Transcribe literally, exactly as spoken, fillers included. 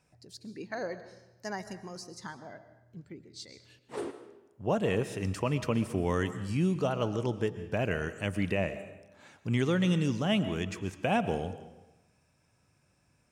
can be heard, then I think most of the time we're in pretty good shape. What if in twenty twenty-four you got a little bit better every day? When you're learning a new language with Babbel,